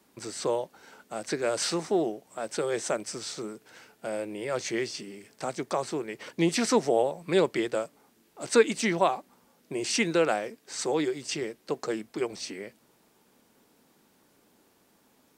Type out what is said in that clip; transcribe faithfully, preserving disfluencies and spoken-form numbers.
是说啊，这个师父啊，这位善知识，呃，你要学习，他就告诉你，你就是佛，没有别的。啊，这一句话，你信得来，所有一切都可以不用学。